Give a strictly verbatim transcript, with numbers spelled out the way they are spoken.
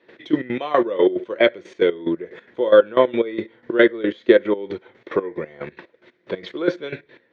tomorrow for episode for our normally regular scheduled program. Thanks for listening.